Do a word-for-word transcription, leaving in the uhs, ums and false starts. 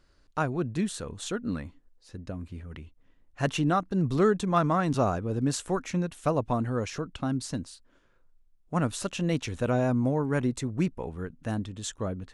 "I would do so, certainly," said Don Quixote, "had she not been blurred to my mind's eye by the misfortune that fell upon her a short time since, one of such a nature that I am more ready to weep over it than to describe it."